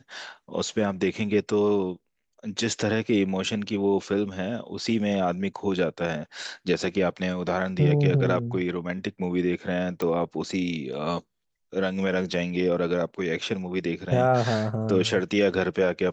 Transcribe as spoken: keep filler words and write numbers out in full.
उसमें आप देखेंगे तो जिस तरह के इमोशन की वो फिल्म है उसी में आदमी खो जाता है। जैसा कि आपने उदाहरण दिया कि हम्म अगर आप हम्म। कोई रोमांटिक मूवी देख रहे हैं तो आप उसी अ, रंग में रंग जाएंगे, और अगर आप कोई एक्शन मूवी देख रहे हैं हाँ हाँ तो हाँ। शर्तिया घर पे आके